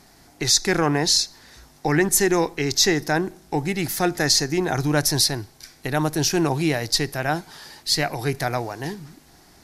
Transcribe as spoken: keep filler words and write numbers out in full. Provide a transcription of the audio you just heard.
eskerronez, olentzero etxeetan ogirik falta ezedin arduratzen zen. Eramaten zuen ogia etxeetara, zea hogeita lauan, eh?